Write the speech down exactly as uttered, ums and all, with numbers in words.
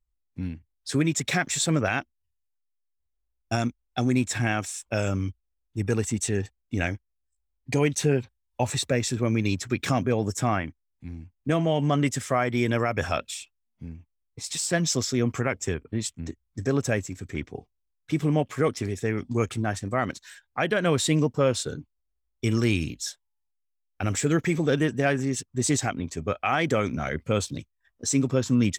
Mm. So we need to capture some of that. Um, and we need to have um, the ability to, you know, go into office spaces when we need to, but it can't be all the time. Mm. No more Monday to Friday in a rabbit hutch. Mm. It's just senselessly unproductive. It's mm. debilitating for people. People are more productive if they work in nice environments. I don't know a single person in Leeds, and I'm sure there are people that this, this is happening to, but I don't know personally a single person in Leeds